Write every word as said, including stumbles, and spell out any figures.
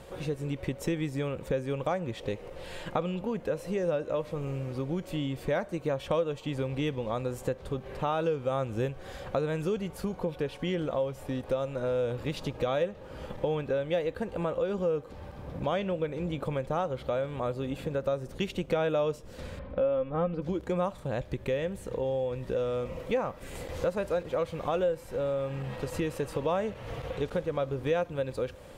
ich jetzt in die P C-Version reingesteckt. Aber gut, das hier ist halt auch schon so gut wie fertig. Ja, schaut euch diese Umgebung an, das ist der totale Wahnsinn. Also wenn so die Zukunft der Spiele aussieht, dann äh, richtig geil. Und ähm, ja, ihr könnt ja mal eure Meinungen in die Kommentare schreiben. Also ich finde, das sieht richtig geil aus. Ähm, haben sie gut gemacht von Epic Games. Und ähm, ja, das war jetzt eigentlich auch schon alles. Ähm, das hier ist jetzt vorbei. Ihr könnt ja mal bewerten, wenn es euch